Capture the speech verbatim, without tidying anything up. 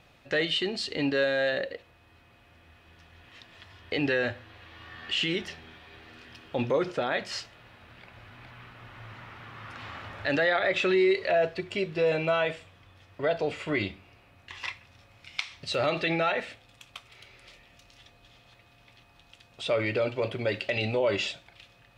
in the in the sheet on both sides, and they are actually uh, to keep the knife rattle free. It's a hunting knife, so you don't want to make any noise